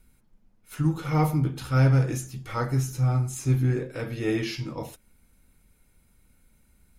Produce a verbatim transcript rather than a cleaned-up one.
Flughafenbetreiber ist die Pakistan Civil Aviation Authority.